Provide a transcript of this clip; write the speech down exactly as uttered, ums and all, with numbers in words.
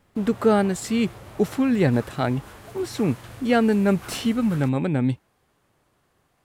ꯗꯨꯀꯥꯟ ꯑꯁꯤ ꯎꯐꯨꯜ ꯌꯥꯝꯅ ꯊꯥꯡꯉꯤ ꯑꯃꯁꯨꯡ ꯌꯥꯝꯅ ꯅꯝꯊꯤꯕ ꯃꯅꯝ ꯑꯃ ꯅꯝꯃꯤ꯫